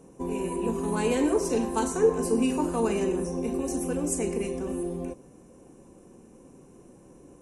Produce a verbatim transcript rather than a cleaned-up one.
Eh, los hawaianos se los pasan a sus hijos hawaianos. Es como si fuera un secreto.